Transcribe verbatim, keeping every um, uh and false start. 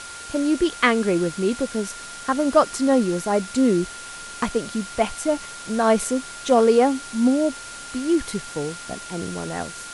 Can you be angry with me because, having got to know you as I do, I think you better, nicer, jollier, more beautiful than anyone else?